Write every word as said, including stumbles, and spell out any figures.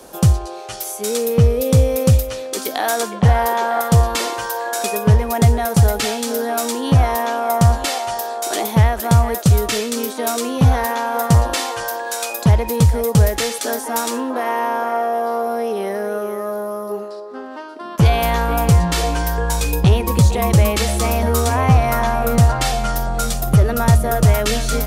See what you're all about, 'cause I really wanna know, so can you help me out? Wanna have fun with you, can you show me how? Try to be cool, but there's still something about you. Damn, ain't thinking straight, baby, this ain't who I am. Telling myself that we should